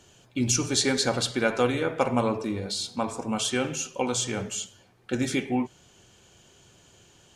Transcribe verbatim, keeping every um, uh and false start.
Insuficiència respiratòria per malalties, malformacions o lesions, que dificulten